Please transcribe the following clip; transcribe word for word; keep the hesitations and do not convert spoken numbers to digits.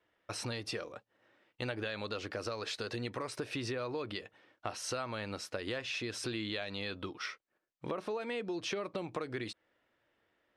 прекрасное тело. Иногда ему даже казалось, что это не просто физиология, а самое настоящее слияние душ. Варфоломей был чертом прогрессивным.